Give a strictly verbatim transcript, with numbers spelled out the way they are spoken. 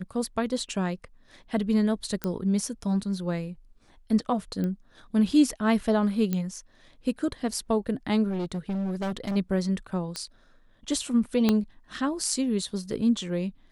caused by the strike had been an obstacle in Mister Thornton's way, and often, when his eye fell on Higgins, he could have spoken angrily to him without any present cause, just from feeling how serious was the injury